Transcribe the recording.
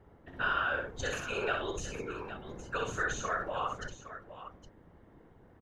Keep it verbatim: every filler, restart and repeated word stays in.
Uh, just being able to, being able to go for a short walk, for a short walk.